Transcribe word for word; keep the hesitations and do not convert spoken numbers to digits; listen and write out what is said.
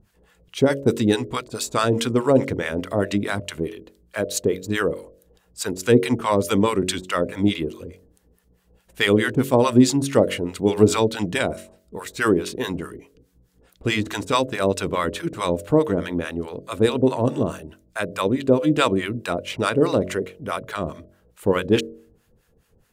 Check that the inputs assigned to the run command are deactivated at state zero, since they can cause the motor to start immediately. Failure to follow these instructions will result in death or serious injury. Please consult the Altivar two twelve programming manual available online at w w w dot schneider electric dot com for additional